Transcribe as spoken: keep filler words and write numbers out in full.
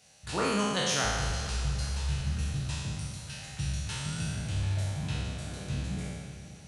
Queen on the track.